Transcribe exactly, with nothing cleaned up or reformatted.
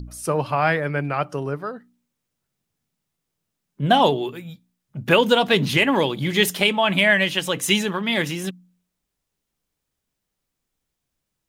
so high and then not deliver? No, build it up in general. You just came on here and it's just like season premiere, season.